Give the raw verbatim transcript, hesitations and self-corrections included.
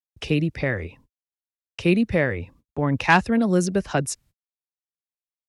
Katy Perry. Katy Perry, born Catherine Elizabeth Hudson.